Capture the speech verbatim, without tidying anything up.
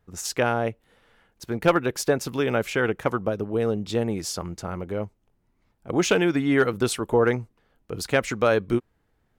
the sky. It's been covered extensively, and I've shared it covered by the Waylon Jennings some time ago. I wish I knew the year of this recording, but it was captured by a boot